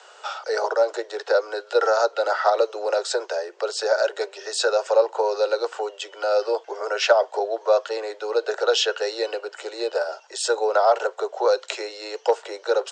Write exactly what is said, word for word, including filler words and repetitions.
ay horaan ka jirta amni darro haddana xaaladdu wanaagsan tahay balse argagixisada falalkooda laga foojignaado wuxuuna shacabka ugu baaqay inay dowladda kala shaqeeyeen nabadgelyada isagoona carabka ku adkeeyay qofkii garab